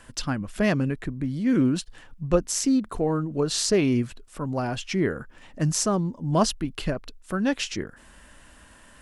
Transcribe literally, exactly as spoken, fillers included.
a time of famine, it could be used, but seed corn was saved from last year, and some must be kept for next year.